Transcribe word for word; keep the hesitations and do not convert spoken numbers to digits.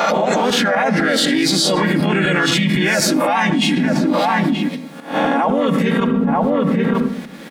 What's your address, Jesus, so we can put it in our G P S and find you? And I want to pick up, I want to pick up